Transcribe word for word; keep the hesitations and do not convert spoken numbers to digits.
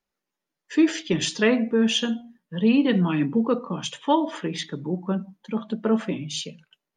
Fyftjin streekbussen riden mei in bûkekast fol Fryske boeken troch de provinsje.